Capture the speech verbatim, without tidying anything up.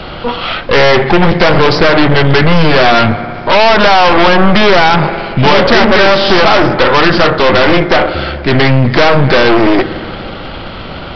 Eh, ¿Cómo estás, Rosario? Bienvenida. Hola, buen día. Muchas gracias. Salta con esa tonadita que me encanta de